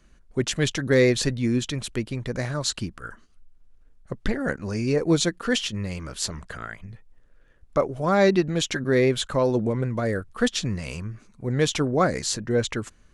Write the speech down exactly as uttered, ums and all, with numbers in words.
which Mister Graves had used in speaking to the housekeeper. Apparently it was a Christian name of some kind. But why did Mister Graves call the woman by her Christian name when Mister Weiss addressed her